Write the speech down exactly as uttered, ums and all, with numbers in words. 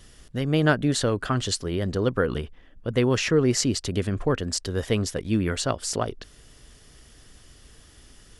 They may not do so consciously and deliberately, but they will surely cease to give importance to the things that you yourself slight.